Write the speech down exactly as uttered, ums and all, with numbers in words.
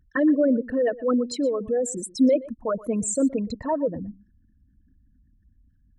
I'm going to cut up one or two old dresses to make the poor things something to cover them.